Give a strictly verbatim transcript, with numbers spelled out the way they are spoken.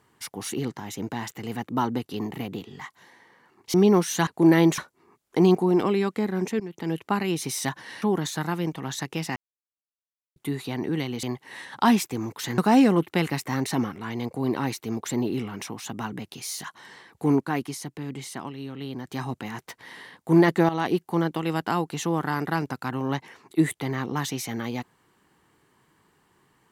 Joskus iltaisin päästelivät Balbekin redillä. Minussa, kun näin, niin kuin oli jo kerran synnyttänyt Pariisissa suuressa ravintolassa kesä, tyhjän ylellisin aistimuksen, joka ei ollut pelkästään samanlainen kuin aistimukseni illansuussa Balbekissa, kun kaikissa pöydissä oli jo liinat ja hopeat, kun näköala-ikkunat olivat auki suoraan rantakadulle yhtenä lasisena ja